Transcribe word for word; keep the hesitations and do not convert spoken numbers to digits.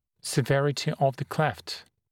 severity of the cleft.